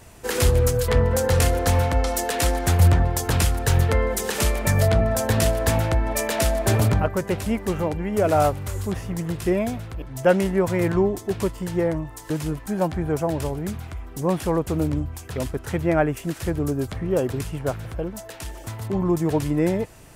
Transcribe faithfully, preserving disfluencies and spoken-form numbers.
Aquatechnique aujourd'hui a la possibilité d'améliorer l'eau au quotidien. De plus en plus de gens aujourd'hui vont sur l'autonomie. Et on peut très bien aller filtrer de l'eau de pluie avec British Berkefeld ou l'eau du robinet